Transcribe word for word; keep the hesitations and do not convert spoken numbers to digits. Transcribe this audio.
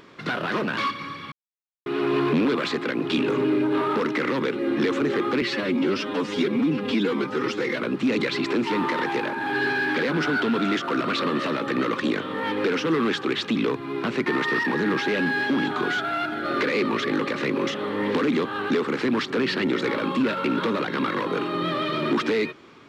Tarragona. Muévase tranquilo, porque Robert le ofrece tres años o cien mil kilómetros de garantía y asistencia en carretera. Creamos automóviles con la más avanzada tecnología, pero solo nuestro estilo hace que nuestros modelos sean únicos. Creemos en lo que hacemos. Por ello, le ofrecemos tres años de garantía en toda la gama Robert. Usted